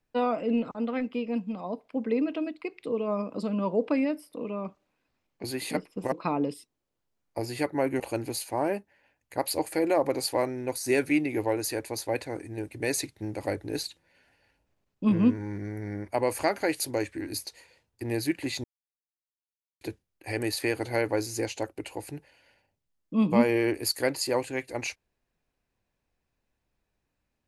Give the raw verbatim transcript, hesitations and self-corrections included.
da in anderen Gegenden auch Probleme damit gibt oder also in Europa jetzt oder Also ich habe ist das Lokales? also ich habe mal gehört, Nordrhein-Westfalen gab es auch Fälle, aber das waren noch sehr wenige, weil es ja etwas weiter in den gemäßigten Bereichen ist. Mhm. Mm, aber Frankreich zum Beispiel ist in der südlichen Hemisphäre teilweise sehr stark betroffen, Mhm. weil es grenzt ja auch direkt an